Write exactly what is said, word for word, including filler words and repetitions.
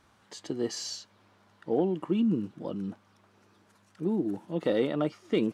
to this all green one. Ooh, okay, and I think